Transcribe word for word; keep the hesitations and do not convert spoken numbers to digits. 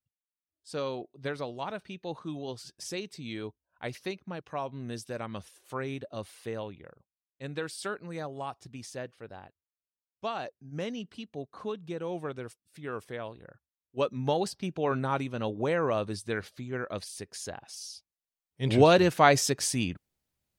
So there's a lot of people who will say to you, I think my problem is that I'm afraid of failure. And there's certainly a lot to be said for that. But many people could get over their fear of failure. What most people are not even aware of is their fear of success. What if I succeed?